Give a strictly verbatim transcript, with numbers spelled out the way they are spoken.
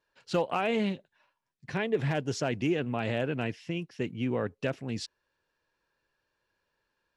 So I kind of had this idea in my head, and I think that you are definitely